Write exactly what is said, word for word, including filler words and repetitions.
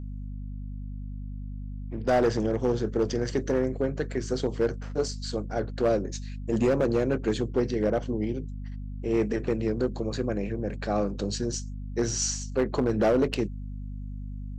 Dale, señor José, pero tienes que tener en cuenta que estas ofertas son actuales. El día de mañana el precio puede llegar a fluir eh, dependiendo de cómo se maneje el mercado. Entonces, es recomendable que